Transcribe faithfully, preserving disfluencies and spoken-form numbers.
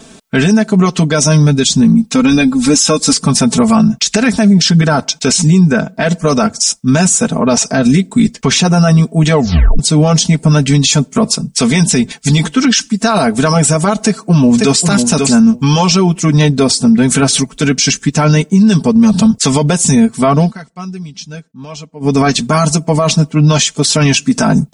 Rynek obrotu gazami medycznymi to rynek wysoce skoncentrowany. Czterech największych graczy, to jest Linde, Air Products, Messer oraz Air Liquide, posiada na nim udział łącznie ponad dziewięćdziesiąt procent. Co więcej, w niektórych szpitalach w ramach zawartych umów dostawca umów tlenu może utrudniać dostęp do infrastruktury przyszpitalnej innym podmiotom, co w obecnych warunkach pandemicznych może powodować bardzo poważne trudności po stronie szpitali.